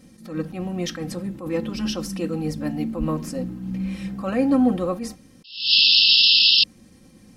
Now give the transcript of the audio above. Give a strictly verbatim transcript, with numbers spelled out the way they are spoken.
stuletniemu mieszkańcowi powiatu rzeszowskiego niezbędnej pomocy. Kolejno mundurowi